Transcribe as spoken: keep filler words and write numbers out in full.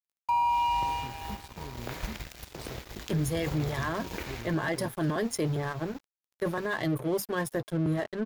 Im selben Jahr, im Alter von neunzehn Jahren, gewann er ein Großmeisterturnier in